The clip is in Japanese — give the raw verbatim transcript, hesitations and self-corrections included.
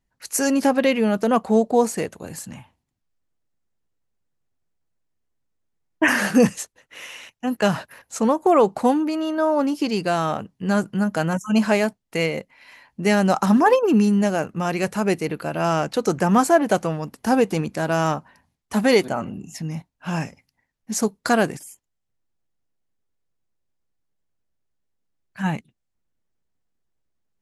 普通に食べれるようになったのは高校生とかですね。なんか、その頃、コンビニのおにぎりが、な、なんか謎に流行って、で、あの、あまりにみんなが、周りが食べてるから、ちょっと騙されたと思って食べてみたら、食べれたんですよね。はい。でそっからです。はい。